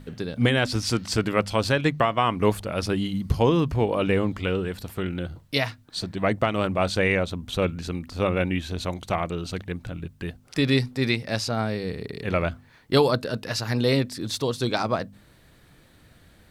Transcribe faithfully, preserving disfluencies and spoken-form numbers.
det der. Men altså, så, så det var trods alt ikke bare varm luft. Altså, I, I prøvede på at lave en plade efterfølgende. Ja. Så det var ikke bare noget, han bare sagde, og så, så, ligesom, så da en ny sæson startede, så glemte han lidt det. Det er det, det er det. Altså, øh, Eller hvad? Jo, og, og altså, han lagde et, et stort stykke arbejde